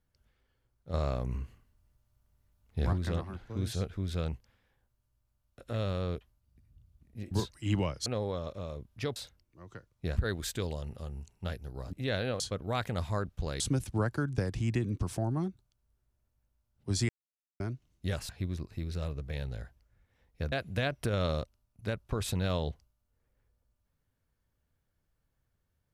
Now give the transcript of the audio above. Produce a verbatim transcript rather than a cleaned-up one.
Um, yeah, Rock who's on? Who's on? Who's on? Uh, he was. No, uh, uh, Joe. Okay. Yeah, Perry was still on, on Night in the Run. Yeah, I know, but Rockin' a Hard Place. Smith record that he didn't perform on? Was he then? Yes, he was he was out of the band there. Yeah, that that uh, that personnel